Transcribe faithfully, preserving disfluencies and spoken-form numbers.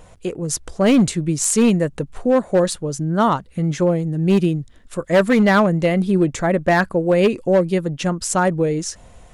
It was plain to be seen that the poor horse was not enjoying the meeting, for every now and then he would try to back away or give a jump sideways.